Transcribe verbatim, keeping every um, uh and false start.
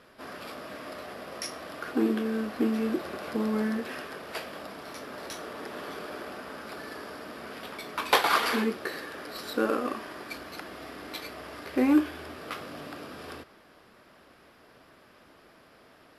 kind of bring it forward. Like so. Okay.